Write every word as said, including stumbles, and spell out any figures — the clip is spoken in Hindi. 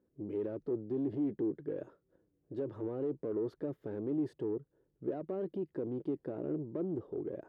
मेरा तो दिल ही टूट गया जब हमारे पड़ोस का फैमिली स्टोर व्यापार की कमी के कारण बंद हो गया।